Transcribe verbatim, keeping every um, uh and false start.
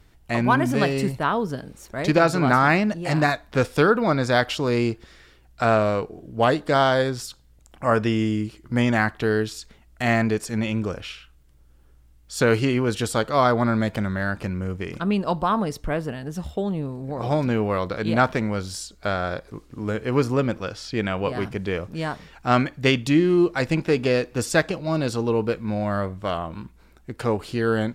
And one is in like two thousands, right? two thousand nine. Yeah. And that the third one is actually uh, white guys are the main actors, and it's in English. So he was just like, oh, I want to make an American movie. I mean, Obama is president. It's a whole new world. A whole new world. Yeah. Nothing was, uh, li- it was limitless, you know, what yeah. we could do. Yeah. Um, they do, I think they get, the second one is a little bit more of um, a coherent